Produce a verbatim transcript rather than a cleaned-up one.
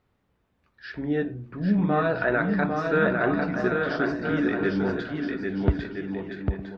Schmier du mal einer Katze antiseptisches Gel in den Mund.